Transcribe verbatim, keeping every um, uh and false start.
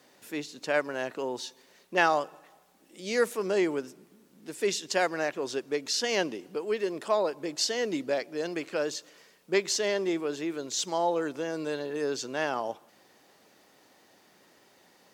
Feast of Tabernacles. Now, you're familiar with the Feast of Tabernacles at Big Sandy, but we didn't call it Big Sandy back then because Big Sandy was even smaller then than it is now.